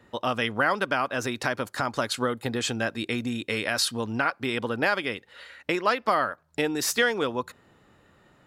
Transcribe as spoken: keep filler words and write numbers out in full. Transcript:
of a roundabout as a type of complex road condition that the A D A S will not be able to navigate. A light bar in the steering wheel will